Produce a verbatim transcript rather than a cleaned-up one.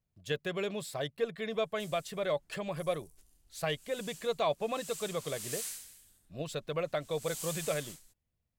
ଯେତେବେଳେ ମୁଁ ସାଇକେଲ କିଣିବା ପାଇଁ ବାଛିବାରେ ଅକ୍ଷମ ହେବାରୁ ସାଇକେଲ ବିକ୍ରେତା ଅପମାନିତ କରିବାକୁ ଲାଗିଲେ, ମୁଁ ସେତେବେଳେ ତାଙ୍କ ଉପରେ କ୍ରୋଧିତ ହେଲି।